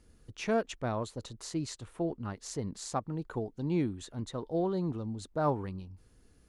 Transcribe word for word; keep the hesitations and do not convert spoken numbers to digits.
The church bells that had ceased a fortnight since suddenly caught the news, until all England was bell-ringing.